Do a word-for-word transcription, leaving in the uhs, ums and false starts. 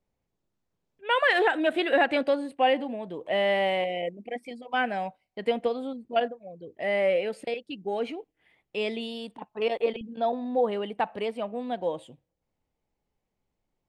Não, mas eu já- meu filho, eu já tenho todos os spoilers do mundo. É, não preciso mais, não. Eu tenho todos os spoilers do mundo. É, eu sei que Gojo, ele tá pre... ele não morreu, ele tá preso em algum negócio.